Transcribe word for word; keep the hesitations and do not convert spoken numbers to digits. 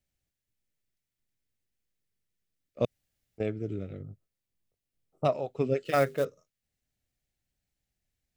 Anlayabilirler, evet. Ha, okuldaki arka